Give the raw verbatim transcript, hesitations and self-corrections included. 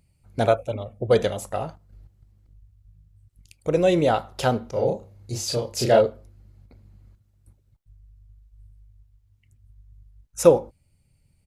習ったの覚えてますか？これの意味は can と一緒、違う。そう。